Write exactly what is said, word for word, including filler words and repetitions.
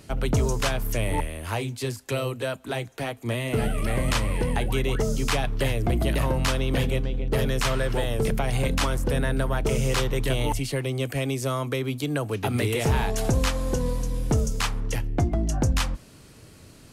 But you a rap fan, how you just glowed up like Pac-Man, man. I get it, you got bands, make your own money, make it, then it's all advanced. If I hit once, then I know I can hit it again. T-shirt and your panties on, baby, you know what it is. I make it hot.